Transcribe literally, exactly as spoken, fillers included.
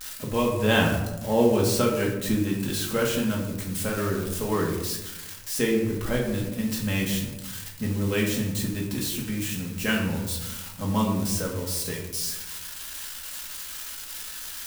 above them, all was subject to the discretion of the Confederate authorities, save the pregnant intimation in relation to the distribution of generals among the several states.